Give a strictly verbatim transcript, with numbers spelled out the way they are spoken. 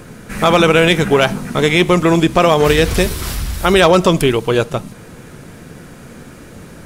Ah, vale, pero tenéis que curar. Aunque aquí, por ejemplo, en un disparo va a morir este. Ah, mira, aguanta un tiro, pues ya está.